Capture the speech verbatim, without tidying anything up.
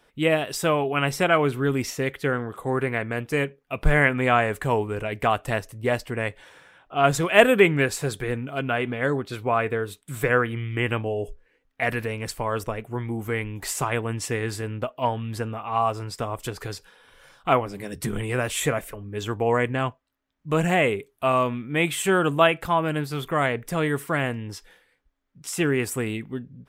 Yeah, so when I said I was really sick during recording, I meant it. Apparently I have COVID. I got tested yesterday. Uh, so editing this has been a nightmare, which is why there's very minimal editing as far as, like, removing silences and the ums and the ahs and stuff, just because I wasn't going to do any of that shit. I feel miserable right now. But hey, um, make sure to like, comment, and subscribe. Tell your friends. Seriously, we're